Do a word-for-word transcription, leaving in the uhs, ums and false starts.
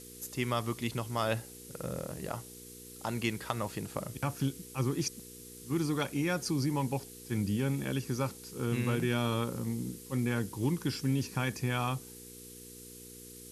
das Thema wirklich nochmal äh, ja, angehen kann auf jeden Fall. Ja, also ich würde sogar eher zu Simon Boch tendieren, ehrlich gesagt, äh, mhm. weil der ähm, von der Grundgeschwindigkeit her